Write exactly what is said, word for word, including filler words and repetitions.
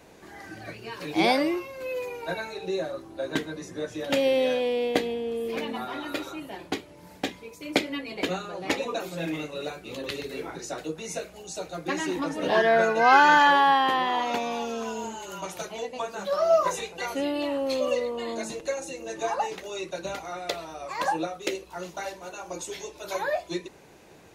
And kanang hindi ah, dagat na disgrasya. Yay! Wala nagpalabas sila. Extension na nila. Makita mo na mga lalaki nga dili na interesado. Bisan kung sa kabisi. Letter Y. Basta kupa na. Kasing-kasing na ganay mo taga kasulabi ang time ana magsugot pa ng